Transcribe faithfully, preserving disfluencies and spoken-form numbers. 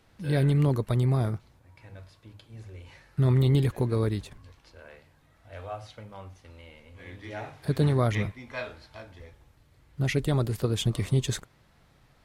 Я немного понимаю, но мне нелегко говорить. Это не важно. Наша тема достаточно техническая.